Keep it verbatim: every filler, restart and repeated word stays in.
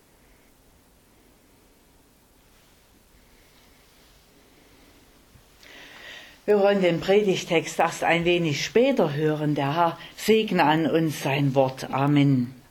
Wir wollen den Predigtext erst ein wenig später hören. Der Herr segne an uns sein Wort. Amen.